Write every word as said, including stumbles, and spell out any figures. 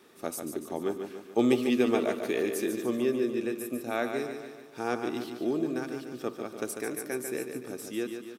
fassen bekomme, um mich wieder mal aktuell zu informieren, denn die letzten Tage habe ich ohne Nachrichten verbracht, was ganz, ganz selten passiert.